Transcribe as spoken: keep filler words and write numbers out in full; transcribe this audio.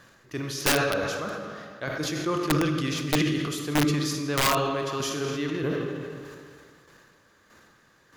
fikirlerimi sizlerle paylaşmak. Yaklaşık dört yıldır girişimcilik ekosistemi içerisinde var olmaya çalışıyorum diyebilirim.